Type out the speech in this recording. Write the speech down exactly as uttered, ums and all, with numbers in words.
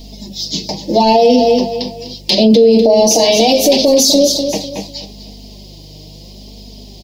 y into e power sin x equals to